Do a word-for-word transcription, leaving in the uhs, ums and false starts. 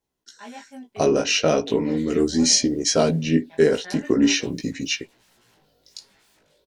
Ha lasciato numerosissimi saggi e articoli scientifici.